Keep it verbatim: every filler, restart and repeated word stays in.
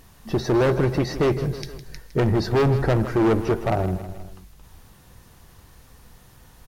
to celebrity status in his home country of Japan.